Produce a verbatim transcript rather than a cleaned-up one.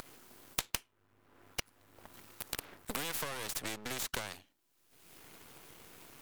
Green forest with blue sky.